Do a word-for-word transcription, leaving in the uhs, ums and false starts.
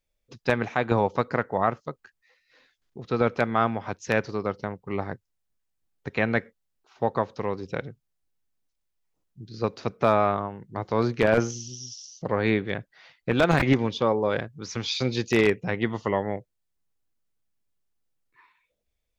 انت بتعمل حاجة هو فاكرك وعارفك، وتقدر تعمل معاه محادثات وتقدر تعمل كل حاجة. انت كأنك في واقع افتراضي تقريبا. بالظبط. فانت هتعوز جهاز رهيب يعني، اللي انا هجيبه ان شاء الله يعني، بس مش عشان جي تي ايه، هجيبه في العموم.